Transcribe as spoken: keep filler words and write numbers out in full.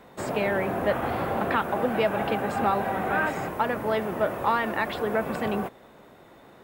Scary that I can't, I wouldn't be able to keep a smile off my face. I don't believe it, but I'm actually representing